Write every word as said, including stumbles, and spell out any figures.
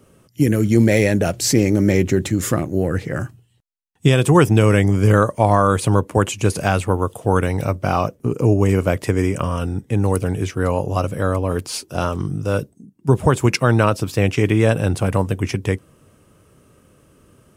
you know, you may end up seeing a major two-front war here. Yeah, and it's worth noting there are some reports just as we're recording about a wave of activity on in northern Israel, a lot of air alerts, um, the reports which are not substantiated yet, and so I don't think we should take